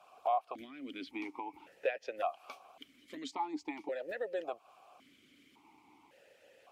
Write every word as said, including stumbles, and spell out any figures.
off the line with this vehicle, that's enough. From a styling standpoint, I've never been the